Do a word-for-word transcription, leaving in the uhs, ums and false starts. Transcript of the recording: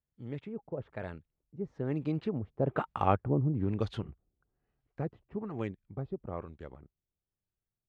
مےٚ چھُ یہِ خۄش کران زِ سٲنۍ کِنۍ چھِ مشترکہٕ آٹوہن ہُند یُن گژھُن۔ تتہِ چھُم نہٕ وۄنۍ بسہِ پرارُن پیوان۔